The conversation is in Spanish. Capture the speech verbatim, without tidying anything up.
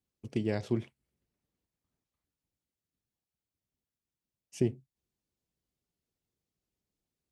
tortilla azul. Sí.